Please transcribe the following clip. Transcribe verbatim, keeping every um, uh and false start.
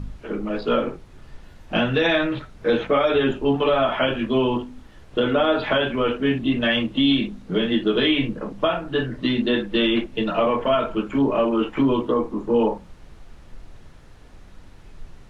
al-Masar. And then, as far as Umrah, Hajj goes, the last Hajj was twenty nineteen, when it rained abundantly that day in Arafat for two hours, two o'clock before.